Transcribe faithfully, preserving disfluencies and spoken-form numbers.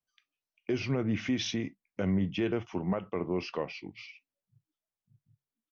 És un edifici amb mitgera format per dos cossos.